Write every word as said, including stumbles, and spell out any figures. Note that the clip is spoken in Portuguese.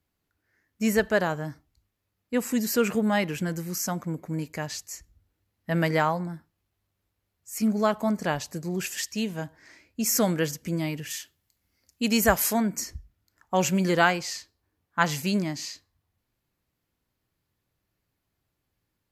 Diz a parada: eu fui dos seus romeiros na devoção que me comunicaste. A malha-alma, singular contraste de luz festiva e sombras de pinheiros. E diz à fonte, aos milharais, às vinhas: